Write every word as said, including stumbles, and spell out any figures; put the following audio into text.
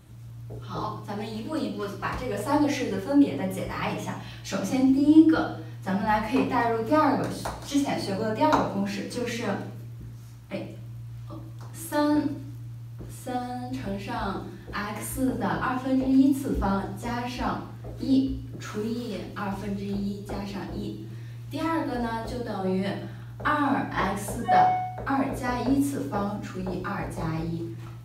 好，咱们一步一步把这个三个式子分别的解答一下。首先第一个，咱们来可以带入第二个之前学过的第二个公式，就是，哎，三三乘上 x 的二分之一次方加上一除以二分之一加上一。第二个呢，就等于二 x 的二加一次方除以二加一。